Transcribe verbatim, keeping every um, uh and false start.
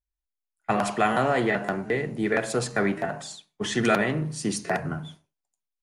A l'esplanada hi ha també diverses cavitats, possiblement cisternes.